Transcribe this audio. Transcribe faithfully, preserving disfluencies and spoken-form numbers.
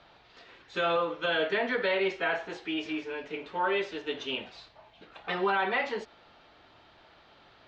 So the Dendrobates, that's the species, and the Tinctorius is the genus. And when I mentioned